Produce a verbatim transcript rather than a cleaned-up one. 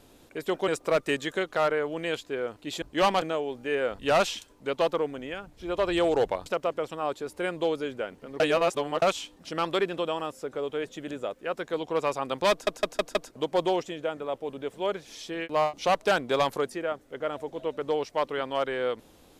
Este o conexiune strategică care unește Chișinău, Ioan de Iași, de toată România și de toată Europa. Așteapta personal acest tren douăzeci de ani. Pentru că el asta Iași și mi-am dorit dintotdeauna să călătoresc civilizat. Iată că lucrul ăsta s-a întâmplat după douăzeci și cinci de ani de la Podul de Flori și la șapte ani de la înfrățirea pe care am făcut-o pe douăzeci și patru ianuarie